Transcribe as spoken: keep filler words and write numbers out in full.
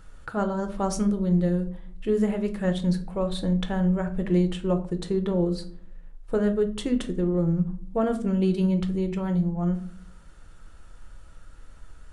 Carlyle fastened the window, drew the heavy curtains across and turned rapidly to lock the two doors, for there were two to the room, one of them leading into the adjoining one.